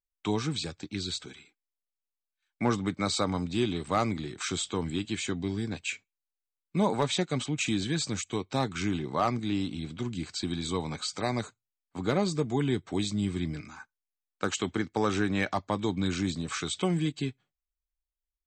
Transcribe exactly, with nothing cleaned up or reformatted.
тоже взяты из истории. Может быть, на самом деле в Англии в шестом веке все было иначе. Но во всяком случае известно, что так жили в Англии и в других цивилизованных странах в гораздо более поздние времена. Так что предположение о подобной жизни в шестом веке